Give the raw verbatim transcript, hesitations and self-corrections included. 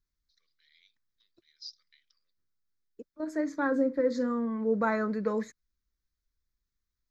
E vocês fazem feijão, o baião de dois?